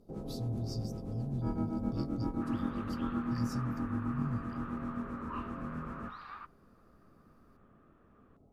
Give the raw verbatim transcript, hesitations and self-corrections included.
services the one mile of backpacker travelers passing through America.